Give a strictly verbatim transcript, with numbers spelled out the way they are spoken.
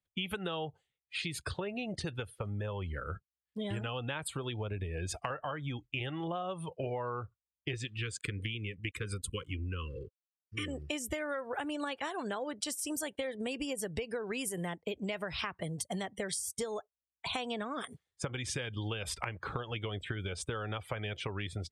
even though she's clinging to the familiar, yeah. you know, and that's really what it is. Are are you in love, or is it just convenient because it's what you know? And mm. is there a, I mean, like, I don't know. It just seems like there maybe is a bigger reason that it never happened and that they're still hanging on. Somebody said, list, I'm currently going through this. There are enough financial reasons